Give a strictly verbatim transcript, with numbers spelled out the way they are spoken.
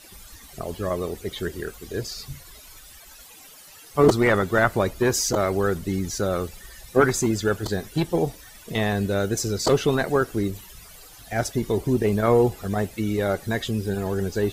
I'll draw a little picture here for this. Suppose we have a graph like this uh, where these uh, vertices represent people, and uh, this is a social network. We've asked people who they know. There might be uh, connections in an organization